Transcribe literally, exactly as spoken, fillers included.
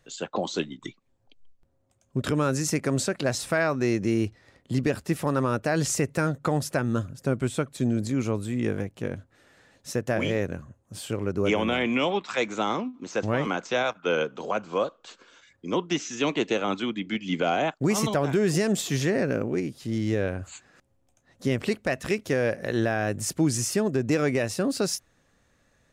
se consolider. Autrement dit, c'est comme ça que la sphère des, des libertés fondamentales s'étend constamment. C'est un peu ça que tu nous dis aujourd'hui avec euh, cet arrêt oui. là, sur le droit de vote. Et on a un autre exemple, mais cette oui. fois en matière de droit de vote. Une autre décision qui a été rendue au début de l'hiver. Oui, c'est ton deuxième sujet, là, oui, qui, euh, qui implique, Patrick, euh, la disposition de dérogation. Ça,